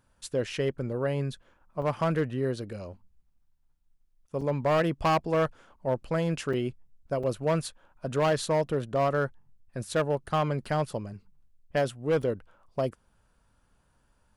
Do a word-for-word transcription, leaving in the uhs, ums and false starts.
their shape in the rains of a hundred years ago. The Lombardy poplar or plane tree that was once a dry salter's daughter and several common councilmen has withered like